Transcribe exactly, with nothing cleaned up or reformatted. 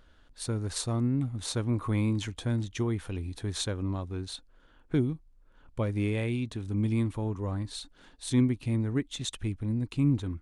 So the son of seven queens returns joyfully to his seven mothers, who, by the aid of the millionfold rice, soon became the richest people in the kingdom.